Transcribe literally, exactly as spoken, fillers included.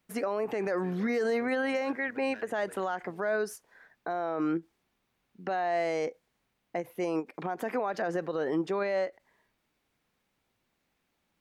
The only thing that really, really angered me, besides the lack of Rose. Um, but I think upon second watch, I was able to enjoy it.